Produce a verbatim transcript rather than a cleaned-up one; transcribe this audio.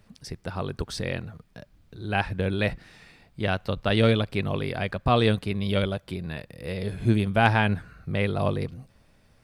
sitten hallitukseen lähdölle, ja tota, joillakin oli aika paljonkin, niin joillakin hyvin vähän. Meillä oli